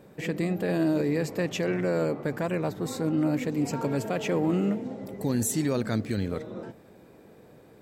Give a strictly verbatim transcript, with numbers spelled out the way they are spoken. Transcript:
Președinte este cel pe care l-a spus în ședință că veți face un Consiliu al Campionilor.